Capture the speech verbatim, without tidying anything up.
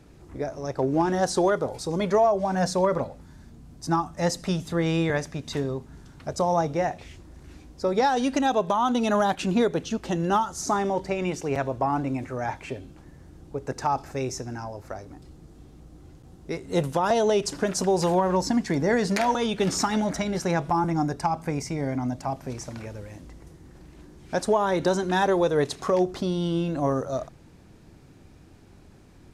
You got like a one s orbital. So let me draw a one s orbital. It's not s p three or s p two. That's all I get. So yeah, you can have a bonding interaction here, but you cannot simultaneously have a bonding interaction with the top face of an allofragment. It, it violates principles of orbital symmetry. There is no way you can simultaneously have bonding on the top face here and on the top face on the other end. That's why it doesn't matter whether it's propene or uh,